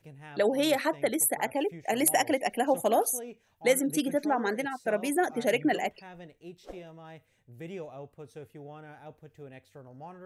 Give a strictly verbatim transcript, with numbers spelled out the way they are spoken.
لو هي حتى لسه اكلت لسه اكلت اكلها وخلاص لازم تيجي تطلع من عندنا على الترابيزه تشاركنا الاكل.